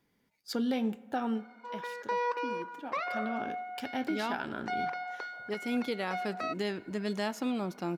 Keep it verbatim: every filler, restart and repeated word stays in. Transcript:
Så längtan efter att bidra, kan det vara, är det ja. kärnan i? Jag tänker det, för det, det är väl det som någonstans